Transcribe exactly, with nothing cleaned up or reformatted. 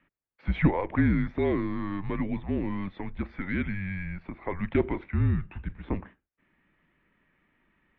C'est sûr, après ça, euh, malheureusement, euh, sans le dire c'est réel et ça sera le cas parce que tout est plus simple.